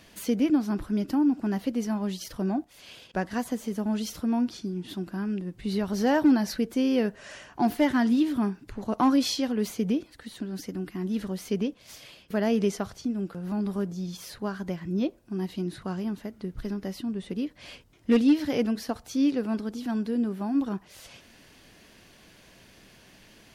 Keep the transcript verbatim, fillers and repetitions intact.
C D dans un premier temps, donc on a fait des enregistrements. Bah, grâce à ces enregistrements qui sont quand même de plusieurs heures, on a souhaité euh, en faire un livre pour enrichir le C D, parce que c'est donc un livre C D. Voilà, il est sorti donc vendredi soir dernier. On a fait une soirée en fait de présentation de ce livre. Le livre est donc sorti le vendredi vingt-deux novembre.